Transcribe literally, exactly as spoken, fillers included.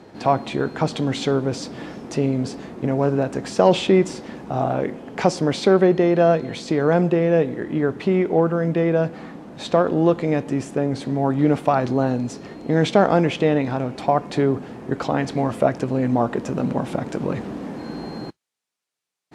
Talk to your customer service teams, you know, whether that's Excel sheets, uh, customer survey data, your C R M data, your E R P ordering data. Start looking at these things from a more unified lens. You're going to start understanding how to talk to your clients more effectively and market to them more effectively.